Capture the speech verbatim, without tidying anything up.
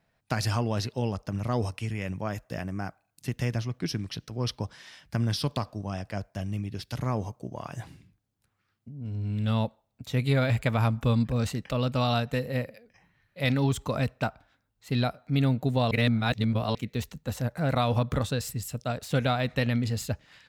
tai se haluaisi olla tämmöinen rauhakirjeenvaihtaja, niin mä sitten heitän sulle kysymyksen, että voisiko tämmöinen sotakuvaaja käyttää nimitystä rauhakuvaaja? No sekin on ehkä vähän pömpöisi tuolla tavalla, että en usko, että sillä minun kuvalla alkitystä tässä rauhaprosessissa tai sodan etenemisessä